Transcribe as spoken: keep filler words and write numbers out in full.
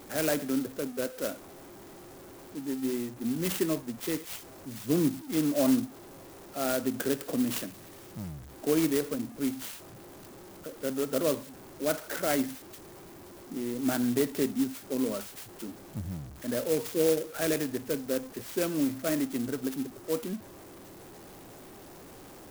highlighted on the fact that uh, the, the, the mission of the church zooms in on uh, the Great Commission. Mm. Go ye therefore and preach. That, that, that was what Christ uh, mandated his followers to do. Mm-hmm. And I also highlighted the fact that the same we find it in Revelation fourteen,